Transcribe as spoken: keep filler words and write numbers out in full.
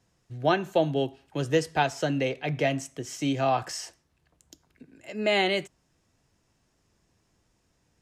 One fumble was this past Sunday against the Seahawks. Man, it's